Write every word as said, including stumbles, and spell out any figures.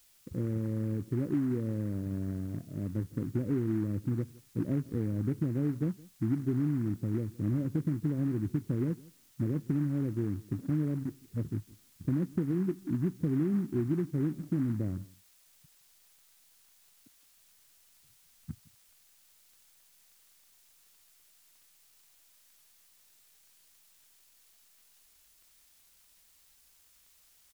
آه تلاقي آه آه بس تلاقي ال- اسمه ده الداتا فايز ده بيجيب جونين من فاولات، يعني هو اساسا طول عمره بيشوف فاولات ما جابش منها ولا جون. سبحان ربي اخي، في ماتش الريال يجيب فاولين ويجيب الفاولين احسن من بعض.